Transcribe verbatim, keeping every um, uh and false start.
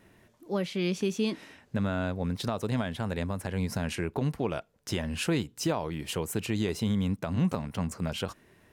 我是谢欣。那么我们知道昨天晚上的联邦财政预算是公布了减税、教育、首次置业、新移民等等政策呢是